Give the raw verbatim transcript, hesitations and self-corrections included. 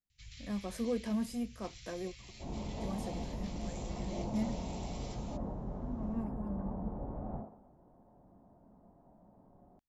なんかすごい楽しかったよって言ってましたけどね、やっぱり。ね。うんうんうん。